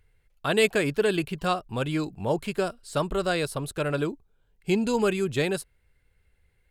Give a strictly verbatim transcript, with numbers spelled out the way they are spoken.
అనేక ఇతర లిఖిత మరియు మౌఖిక సంప్రదాయ సంస్కరణలు హిందూ మరియు జైన